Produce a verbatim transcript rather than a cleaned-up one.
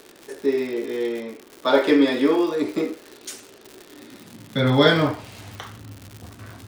este, eh, para que me ayuden. Pero bueno,